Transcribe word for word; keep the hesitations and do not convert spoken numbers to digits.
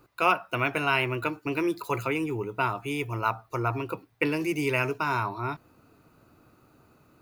ก็ แต่ไม่เป็นไร มันก็ มันก็มีคนเขายังอยู่หรือเปล่าพี่ ผลลัพธ์ ผลลัพธ์มันก็เป็นเรื่องที่ดีแล้วหรือเปล่า ฮะ?